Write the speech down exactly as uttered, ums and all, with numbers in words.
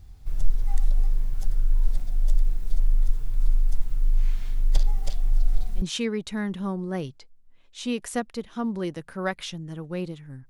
And she returned home late. She accepted humbly the correction that awaited her.